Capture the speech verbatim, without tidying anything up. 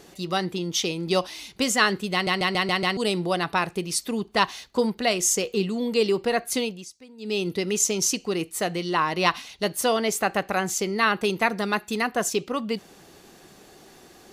antincendio. Pesanti danni in buona parte distrutta, complesse e lunghe le operazioni di spegnimento e messa in sicurezza dell'area. La zona è stata transennata e in tarda mattinata si è provveduto